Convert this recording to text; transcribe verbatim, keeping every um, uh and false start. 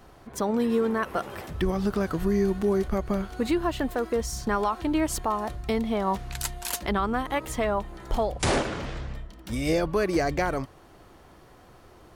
It's only you in that book. Do I look like a real boy, Papa? Would you hush and focus? Now lock into your spot, inhale, and on that exhale, pull. Yeah, buddy, I got him.